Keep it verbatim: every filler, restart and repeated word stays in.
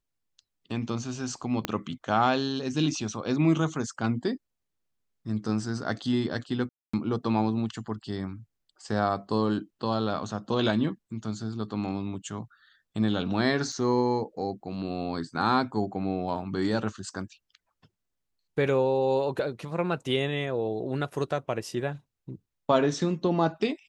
Entonces es como tropical, es delicioso, es muy refrescante. Entonces aquí, aquí lo, lo tomamos mucho porque se da todo el, toda la, o sea, todo el año. Entonces lo tomamos mucho en el almuerzo o como snack o como bebida refrescante. Pero, ¿qué qué forma tiene? ¿O una fruta parecida? Parece un tomate,